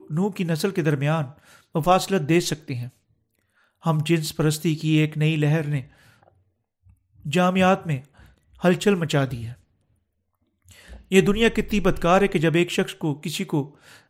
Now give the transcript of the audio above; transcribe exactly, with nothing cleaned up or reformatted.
نوح کی نسل کے درمیان مفاصلت دے سکتے ہیں۔ ہم جنس پرستی کی ایک نئی لہر نے جامعات میں ہلچل مچا دی ہے۔ یہ دنیا کتنی بدکار ہے کہ جب ایک شخص کو کسی کو